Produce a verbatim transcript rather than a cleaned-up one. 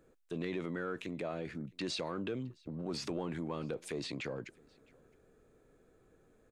The Native American guy who disarmed him was the one who wound up facing charges.